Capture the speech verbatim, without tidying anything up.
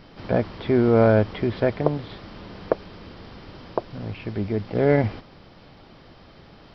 Back to uh, two seconds. We should be good there.